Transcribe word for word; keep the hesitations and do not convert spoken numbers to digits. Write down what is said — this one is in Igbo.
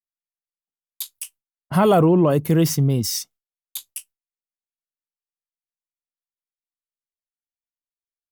Ha lara ụlọ Ekeresimesi.